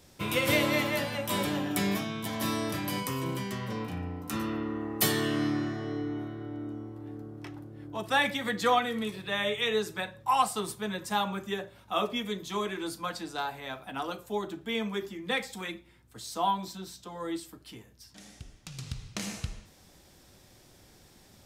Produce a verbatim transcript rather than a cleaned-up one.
Well, thank you for joining me today. It has been awesome spending time with you. I hope you've enjoyed it as much as I have, and I look forward to being with you next week for Songs and Stories for Kids.